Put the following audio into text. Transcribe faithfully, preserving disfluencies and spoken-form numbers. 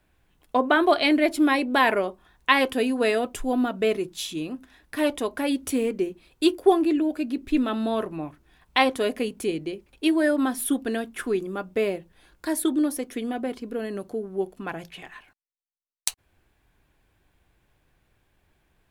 Obambo en rech ma ibaro aeto iweyo tuo maber e chieng', kaeto ka itede, ikuongo iluoke gi pi mamor mor, aeto eka itede, iweyo ma supne ochwiny maber. Ka supno osechwiny maber tibiro neno kowuok marachar.